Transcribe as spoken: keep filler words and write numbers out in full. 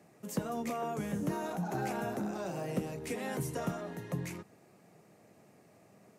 Tomorrow and I, I can't stop.